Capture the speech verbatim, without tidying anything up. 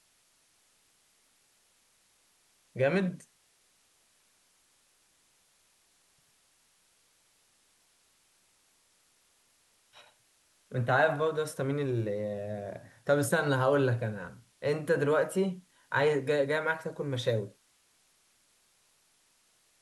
جامد. انت عارف برضه يا اسطى مين اللي طب استنى هقول لك انا يا عم. انت دلوقتي عايز جاي, جاي معاك تاكل مشاوي.